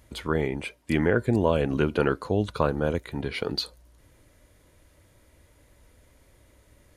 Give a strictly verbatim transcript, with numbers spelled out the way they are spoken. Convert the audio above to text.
its range, the American lion lived under cold climatic conditions.